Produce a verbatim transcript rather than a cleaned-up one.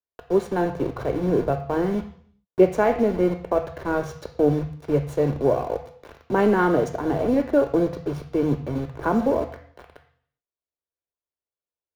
Russland die Ukraine überfallen. Wir zeichnen den Podcast um vierzehn Uhr auf. Mein Name ist Anna Engelke und ich bin in Hamburg.